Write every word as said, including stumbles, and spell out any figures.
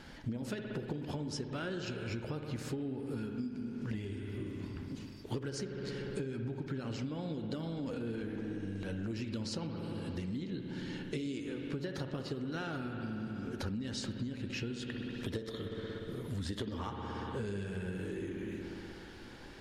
Mais en fait, pour comprendre ces pages, je crois qu'il faut euh, les replacer euh, beaucoup plus largement dans euh, la logique d'ensemble d'Émile, et euh, peut-être à partir de là euh, être amené à soutenir quelque chose que peut-être euh, vous étonnera. Euh,